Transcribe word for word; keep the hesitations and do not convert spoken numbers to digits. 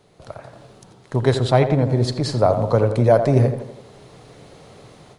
क्योंकि सोसाइटी में फिर इसकी सजा मुकर्रर की जाती है।